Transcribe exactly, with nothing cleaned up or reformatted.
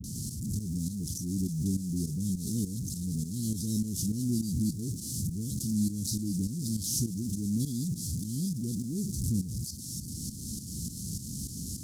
was created during the Obama era, and it allows almost no young people brought to the U S illegally as children to remain and get work permits.